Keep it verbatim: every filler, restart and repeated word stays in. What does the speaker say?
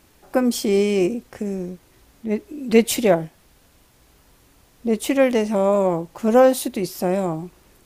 가끔씩 그 뇌, 뇌출혈, 뇌출혈돼서 그럴 수도 있어요.